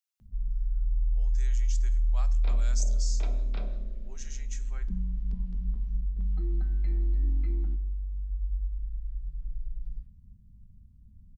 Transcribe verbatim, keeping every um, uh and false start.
Ontem a gente teve quatro palestras. Hoje a gente vai...